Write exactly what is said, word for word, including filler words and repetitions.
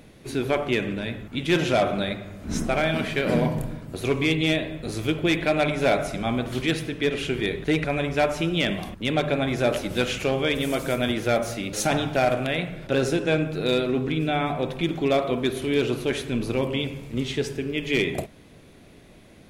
wapiennej i dzierżawnej starają się o zrobienie zwykłej kanalizacji. Mamy dwudziesty pierwszy wiek. Tej kanalizacji nie ma. Nie ma kanalizacji deszczowej, nie ma kanalizacji sanitarnej. Prezydent Lublina od kilku lat obiecuje, że coś z tym zrobi. Nic się z tym nie dzieje.